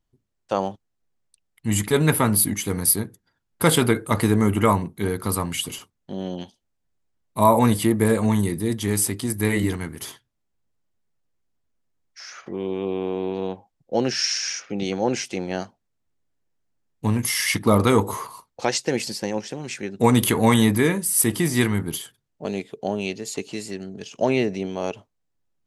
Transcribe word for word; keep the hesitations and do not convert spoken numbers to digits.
Tamam. Yüzüklerin Efendisi üçlemesi kaç adet akademi ödülü al- e, kazanmıştır? Hmm. A on iki, B on yedi, C sekiz, D yirmi bir. Şu on üç mi diyeyim? on üç diyeyim ya. on üç şıklarda yok. Kaç demiştin sen? Yanlış dememiş miydin? on iki, on yedi, sekiz, yirmi bir. on iki, on yedi, sekiz, yirmi bir. on yedi diyeyim bari.